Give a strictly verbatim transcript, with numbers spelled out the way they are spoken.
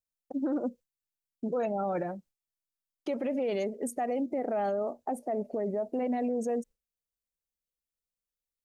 Bueno, ahora, ¿qué prefieres? ¿Estar enterrado hasta el cuello a plena luz del